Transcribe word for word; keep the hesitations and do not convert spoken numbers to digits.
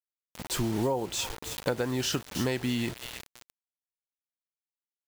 to road, and then you should maybe